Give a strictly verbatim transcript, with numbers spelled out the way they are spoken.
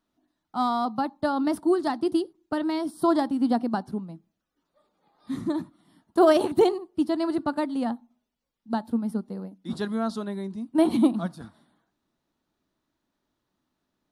But uh, uh, मैं school जाती थी पर मैं सो जाती थी जाके बाथरूम में। तो एक दिन टीचर ने मुझे पकड़ लिया बाथरूम में सोते हुए। टीचर भी वहां सोने गई थी? नहीं। अच्छा।